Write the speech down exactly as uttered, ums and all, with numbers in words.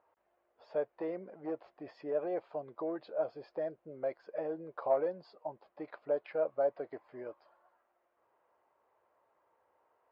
Seitdem wird die Serie von Goulds Assistenten Max Allan Collins und Dick Fletcher weitergeführt.